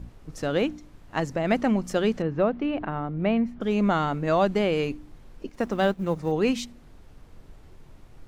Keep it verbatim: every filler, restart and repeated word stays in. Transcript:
מוצרית. אז באמת המוצרית הזאת, המיינסטרים המאוד, היא קצת אומרת נובוריש,